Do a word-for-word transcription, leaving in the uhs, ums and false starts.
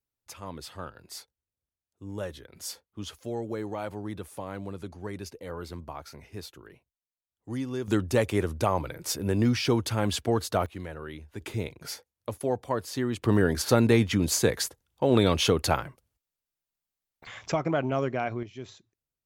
Thomas Hearns. Legends, whose four-way rivalry defined one of the greatest eras in boxing history. Relive their decade of dominance in the new Showtime sports documentary, The Kings, a four-part series premiering Sunday, June sixth, only on Showtime. Talking about another guy who is just